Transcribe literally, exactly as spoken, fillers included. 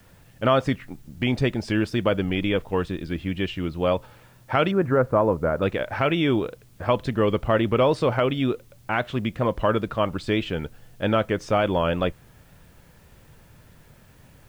And honestly, tr- being taken seriously by the media, of course, is a huge issue as well. How do you address all of that? Like, how do you help to grow the party, but also how do you actually become a part of the conversation and not get sidelined? Like,